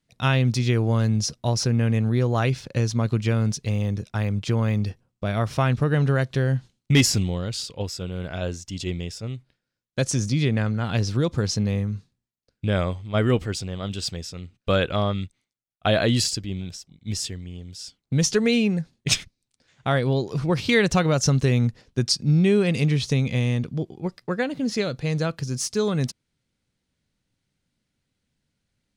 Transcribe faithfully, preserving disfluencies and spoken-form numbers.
I am D J Ones, also known in real life as Michael Jones, and I am joined by our fine program director, Mason Morris, also known as D J Mason. That's his D J name, not his real person name. No, my real person name, I'm just Mason. But um, I, I used to be Mister Memes. Mister Mean! All right, well, we're here to talk about something that's new and interesting, and we're, we're kind of going to see how it pans out because it's still in its